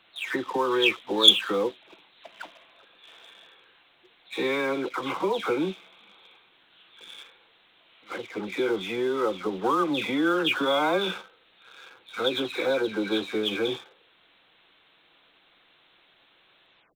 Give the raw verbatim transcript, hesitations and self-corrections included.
three-quarter inch bore and stroke. And I'm hoping I can get a view of the worm gear drive I just added to this engine.